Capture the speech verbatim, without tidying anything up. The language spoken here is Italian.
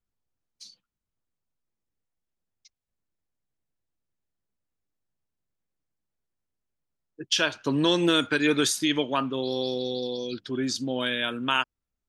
Certo, non periodo estivo quando il turismo è al massimo.